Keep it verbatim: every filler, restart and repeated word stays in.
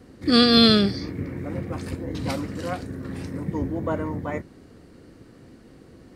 Mm. Kami plastic na gamit nila ng tubo para ng pipe.